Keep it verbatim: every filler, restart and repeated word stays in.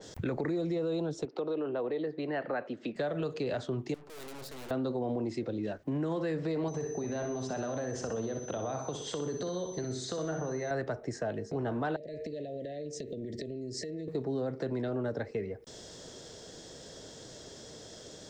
Lo ocurrido el día de hoy en el sector de Los Laureles viene a ratificar lo que hace un tiempo venimos señalando como municipalidad. No debemos descuidarnos a la hora de desarrollar trabajos, sobre todo en zonas rodeadas de pastizales. Una mala práctica laboral se convirtió en un incendio que pudo haber terminado en una tragedia.